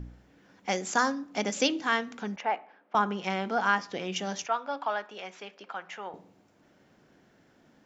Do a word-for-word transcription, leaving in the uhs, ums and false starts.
At some, at the same time, contract farming enables us to ensure stronger quality and safety control.